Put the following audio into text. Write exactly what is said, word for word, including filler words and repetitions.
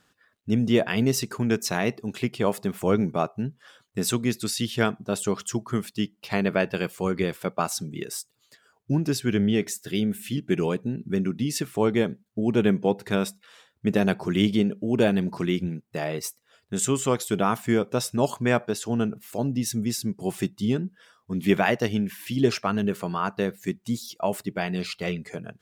Nimm dir eine Sekunde Zeit und klicke auf den Folgen-Button, denn so gehst du sicher, dass du auch zukünftig keine weitere Folge verpassen wirst. Und es würde mir extrem viel bedeuten, wenn du diese Folge oder den Podcast mit einer Kollegin oder einem Kollegen teilst. Denn so sorgst du dafür, dass noch mehr Personen von diesem Wissen profitieren und wir weiterhin viele spannende Formate für dich auf die Beine stellen können.